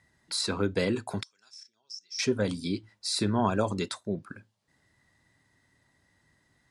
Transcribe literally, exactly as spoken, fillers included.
se rebelle contre l'influence des chevaliers, semant alors des troubles.